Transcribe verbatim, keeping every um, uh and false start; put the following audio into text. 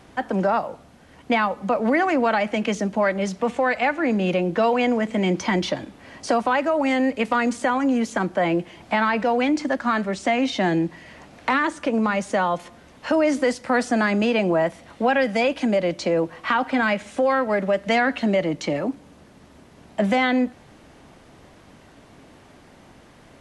let them go. Now, but really what I think is important is before every meeting, go in with an intention. So if I go in, if I'm selling you something, and I go into the conversation asking myself, who is this person I'm meeting with? What are they committed to? How can I forward what they're committed to? Then